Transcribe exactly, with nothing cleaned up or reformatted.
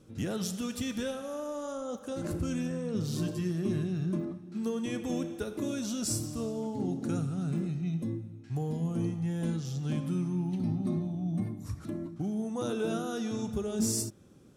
Я жду тебя, как прежде, но не будь такой жестокой, мой нежный друг, умоляю, прости.